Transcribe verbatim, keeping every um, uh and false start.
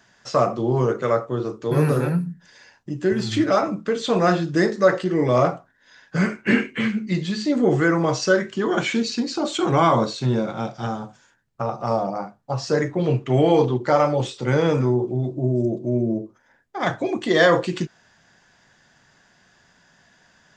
caçador, aquela coisa toda, né? Uhum. Então eles Uhum. tiraram um personagem dentro daquilo lá e desenvolveram uma série que eu achei sensacional, assim, a, a, a, a, a série como um todo, o cara mostrando o, o, o, ah, como que é, o que que